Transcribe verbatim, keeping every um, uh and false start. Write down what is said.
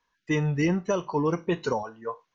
tendente al color petrolio.